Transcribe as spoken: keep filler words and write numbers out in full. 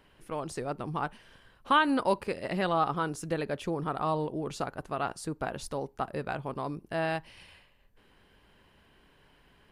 från sig att de har han och hela hans delegation har all orsak att vara superstolta över honom. Eh,